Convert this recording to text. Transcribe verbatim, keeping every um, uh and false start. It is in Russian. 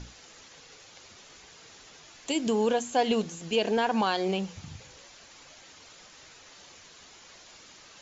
Ты дура, салют, сбер нормальный.